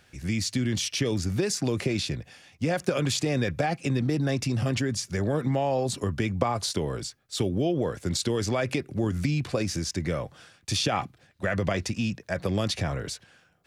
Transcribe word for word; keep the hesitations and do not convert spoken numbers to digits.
These students chose this location. You have to understand that back in the mid nineteen hundreds, there weren't malls or big box stores. So Woolworth and stores like it were the places to go to shop, grab a bite to eat at the lunch counters.